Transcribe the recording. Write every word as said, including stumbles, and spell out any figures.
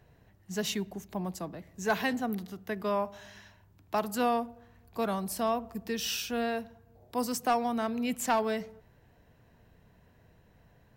zasiłków pomocowych. Zachęcam do tego bardzo gorąco, gdyż pozostało nam niecały